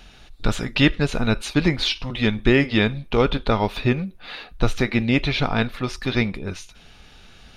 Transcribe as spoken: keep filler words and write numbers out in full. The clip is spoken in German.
Das Ergebnis einer Zwillingsstudie in Belgien deutet darauf hin, dass der genetische Einfluss gering ist.